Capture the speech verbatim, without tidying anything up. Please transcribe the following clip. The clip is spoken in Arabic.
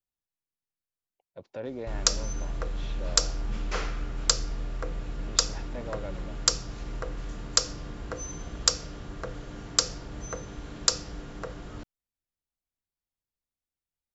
بطريقة يعني برضه مش مش محتاجة وجع دماغ.